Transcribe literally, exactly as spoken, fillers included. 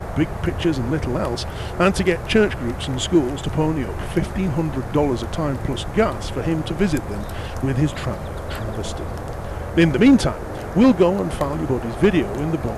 big pictures and little else, and to get church groups and schools to pony up fifteen hundred dollars a time plus gas for him to visit them with his travelling travesty. In the meantime, we'll go and file your buddy's video in the box